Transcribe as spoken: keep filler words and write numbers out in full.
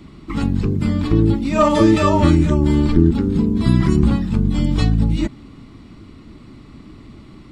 Yo, yo, yo.